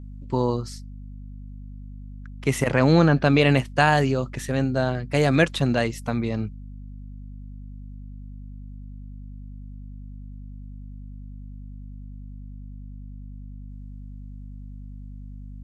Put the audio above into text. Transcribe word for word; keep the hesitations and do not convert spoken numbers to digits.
equipos, que se reúnan también en estadios, que se venda, que haya merchandise también.